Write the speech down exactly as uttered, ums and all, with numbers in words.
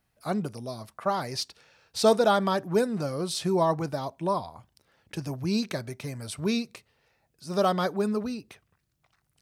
under the law of Christ, so that I might win those who are without law. To the weak I became as weak, so that I might win the weak.